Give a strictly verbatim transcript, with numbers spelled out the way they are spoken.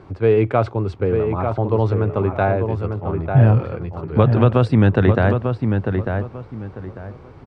twee E K's konden spelen, twee maar gewoon door onze mentaliteit is dat gewoon niet, ja. uh, niet gebeurd. Wat, wat was die mentaliteit? Wat, wat was die mentaliteit? Wat was die mentaliteit?